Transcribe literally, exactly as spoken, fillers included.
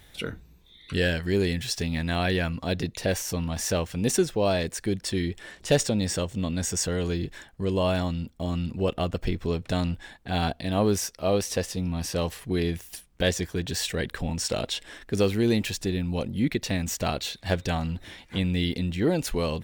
Sure. Yeah, really interesting. And I um I did tests on myself, and this is why it's good to test on yourself and not necessarily rely on on what other people have done. Uh, and I was I was testing myself with basically just straight cornstarch, because I was really interested in what Yucatan starch have done in the endurance world.